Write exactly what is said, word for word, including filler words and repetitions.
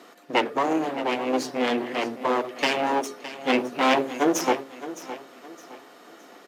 The boy and the Englishman had bought camels and fine horses.